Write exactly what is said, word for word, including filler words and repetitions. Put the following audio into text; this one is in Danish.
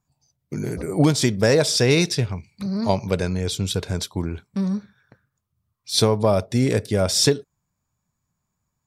uanset hvad jeg sagde til ham, mm. om hvordan jeg synes, at han skulle, mm. så var det, at jeg selv